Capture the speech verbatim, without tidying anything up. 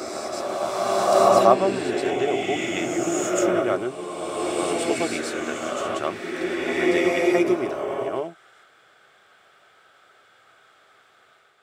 사 번 문제인데요. 거기에 유충이라는 소설이 있습니다. 유충점. 현재 여기 해금이 나오네요.